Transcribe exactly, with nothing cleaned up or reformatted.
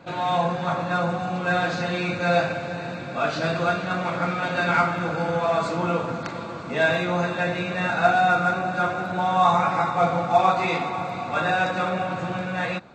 الله وحده لا شريك له وأشهد أن محمدا عبده ورسوله يا أيها الذين آمنوا اتقوا الله حق تقاته ولا تموتن